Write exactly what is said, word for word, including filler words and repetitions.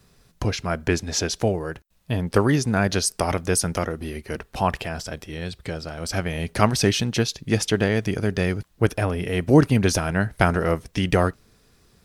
push my businesses forward. And the reason I just thought of this and thought it would be a good podcast idea is because I was having a conversation just yesterday, the other day, with, with Ellie, a board game designer, founder of The Dark